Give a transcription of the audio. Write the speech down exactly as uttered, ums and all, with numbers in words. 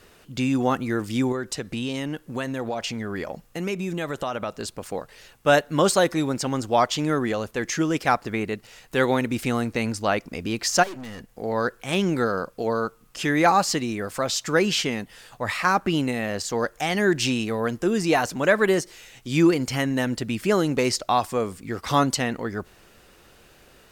do you want your viewer to be in when they're watching your reel? And maybe you've never thought about this before, but most likely when someone's watching your reel, if they're truly captivated, they're going to be feeling things like maybe excitement or anger or curiosity or frustration or happiness or energy or enthusiasm, whatever it is you intend them to be feeling based off of your content or your